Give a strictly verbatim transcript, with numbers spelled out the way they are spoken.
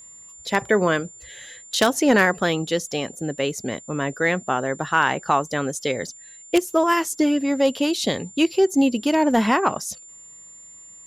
Chapter one. Chelsea and I are playing Just Dance in the basement when my grandfather, Bahai, calls down the stairs. It's the last day of your vacation. You kids need to get out of the house.